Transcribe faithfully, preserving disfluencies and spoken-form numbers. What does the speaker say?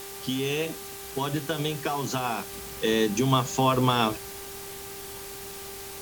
que é, pode também causar é, de uma forma